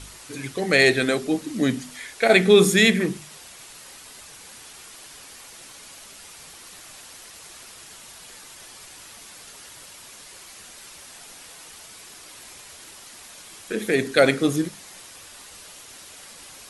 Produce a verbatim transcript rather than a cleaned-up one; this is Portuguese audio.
de comédia, né? Eu curto muito. Cara, inclusive, perfeito, cara. Inclusive,